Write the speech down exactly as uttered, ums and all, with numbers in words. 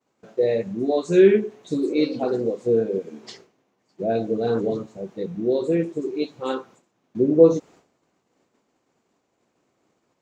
때 무엇을 to eat 하는 것을 when when want 할 때 무엇을 to eat 하는 것이